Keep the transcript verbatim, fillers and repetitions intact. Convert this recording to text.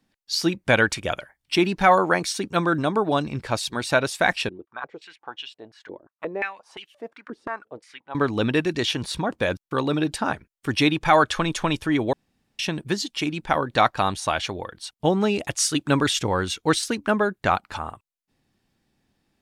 Sleep better together. J D Power ranks Sleep Number number one in customer satisfaction with mattresses purchased in-store. And now, save fifty percent on Sleep Number limited edition smart beds for a limited time. For J D Power twenty twenty-three award, visit j d power dot com slash awards. Only at Sleep Number stores or sleep number dot com.